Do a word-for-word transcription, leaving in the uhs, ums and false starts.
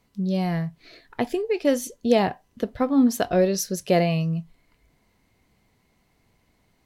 Yeah. I think because, yeah, the problems that Otis was getting